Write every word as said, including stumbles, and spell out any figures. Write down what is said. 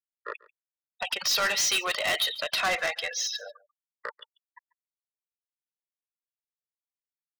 I can sort of see where the edge of the Tyvek is.